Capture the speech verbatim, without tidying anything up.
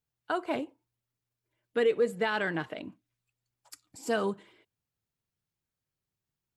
Okay. But it was that or nothing. So